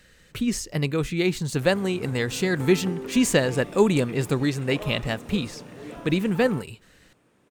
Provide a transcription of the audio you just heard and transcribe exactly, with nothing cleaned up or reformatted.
peace and negotiations to Venli in their shared vision. She says that odium is the reason they can't have peace. But even Venli